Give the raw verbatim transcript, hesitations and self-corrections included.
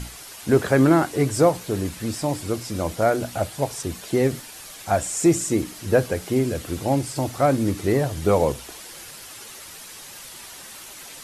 Le Kremlin exhorte les puissances occidentales à forcer Kiev à cesser d'attaquer la plus grande centrale nucléaire d'Europe.